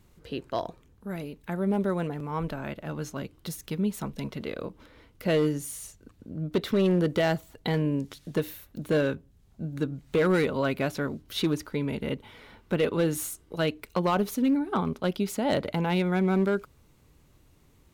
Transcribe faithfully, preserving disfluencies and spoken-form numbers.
people. Right. I remember when my mom died, I was like, just give me something to do. Because between the death and the the the burial, I guess, or she was cremated, but it was like a lot of sitting around, like you said. And I remember